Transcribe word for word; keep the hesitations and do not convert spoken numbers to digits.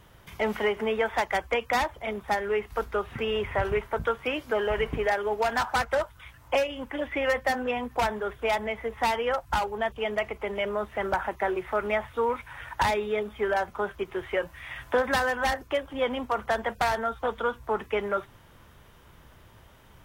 en Fresnillo, Zacatecas, en San Luis Potosí, San Luis Potosí, Dolores Hidalgo, Guanajuato, e inclusive también cuando sea necesario a una tienda que tenemos en Baja California Sur, ahí en Ciudad Constitución. Entonces la verdad que es bien importante para nosotros porque nos